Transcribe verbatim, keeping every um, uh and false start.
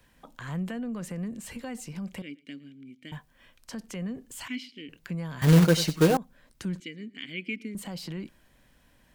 안다는 것에는 세 가지 형태가 있다고 합니다. 첫째는 사실을 그냥 아는 것이고요. 둘째는 알게 된 사실을